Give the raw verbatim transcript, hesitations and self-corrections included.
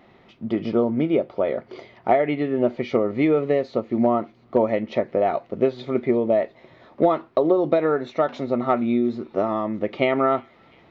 digital media player. I already did an official review of this, so if you want, go ahead and check that out. But this is for the people that want a little better instructions on how to use um, the camera